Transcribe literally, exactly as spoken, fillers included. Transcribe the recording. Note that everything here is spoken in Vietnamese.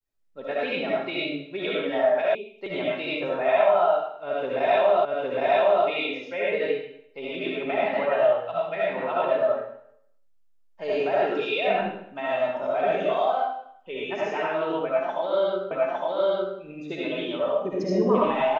người ta tiếp nhận tin, ví dụ như là phải tiếp nhận tin từ báo uh, từ báo uh, từ báo vê en Express đi, thì ví dụ như bán ngoài đời có bán hàng ngoài đời thì báo Tuổi Trẻ mà một tờ báo nhỏ thì nó sẽ đăng luôn và nó không có và nó không có suy nghĩ gì nữa. Nhưng mà